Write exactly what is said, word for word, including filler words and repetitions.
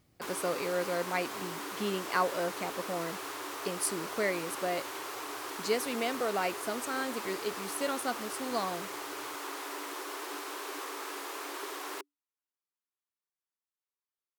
episode eras or might be getting out of Capricorn into Aquarius. But just remember, like, sometimes if you if you sit on something too long,